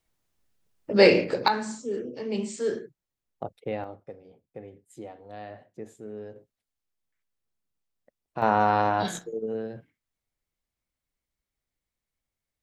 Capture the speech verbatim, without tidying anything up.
每个暗示明示。OK 啊，我跟你跟你讲啊，就是他是